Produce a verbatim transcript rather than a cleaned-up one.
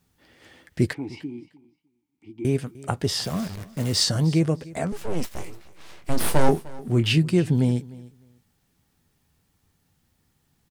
because he, he gave up his son, and his son gave up everything. And so, would you give me